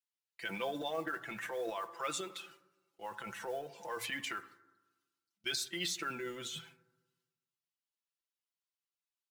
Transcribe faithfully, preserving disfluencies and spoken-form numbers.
can no longer control our present or control our future. This Easter news